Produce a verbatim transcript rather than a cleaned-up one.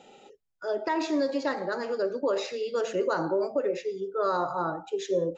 呃，但是呢，就像你刚才说的，如果是一个水管工或者是一个呃，就是